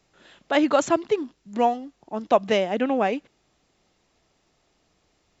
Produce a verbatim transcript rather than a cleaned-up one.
but he got something wrong on top there I don't know why